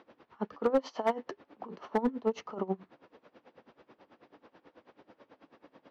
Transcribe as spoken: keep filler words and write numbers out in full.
Открой сайт гудфон точка ру.